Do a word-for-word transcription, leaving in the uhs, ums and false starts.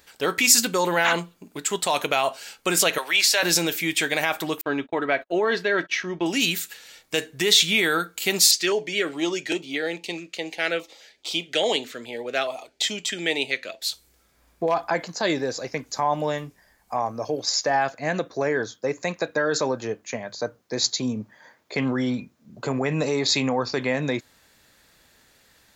There are pieces to build around, which we'll talk about, but it's like a reset is in the future, going to have to look for a new quarterback. Or is there a true belief that this year can still be a really good year and can, can kind of keep going from here without too, too many hiccups? Well, I can tell you this. I think Tomlin, um, the whole staff, and the players, they think that there is a legit chance that this team can re can win the A F C North again. They